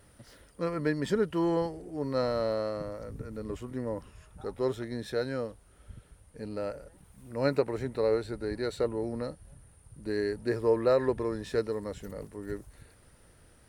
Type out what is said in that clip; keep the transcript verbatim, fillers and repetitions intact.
Bueno, Misiones tuvo una, en los últimos catorce, quince años, en la noventa por ciento de las veces, te diría, salvo una, de desdoblar lo provincial de lo nacional, porque